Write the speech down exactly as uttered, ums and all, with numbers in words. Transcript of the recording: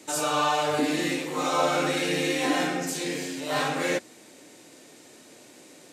are equally empty and